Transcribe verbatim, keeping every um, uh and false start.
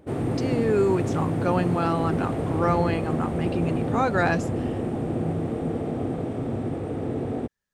do, it's not going well, I'm not growing, I'm not making any progress.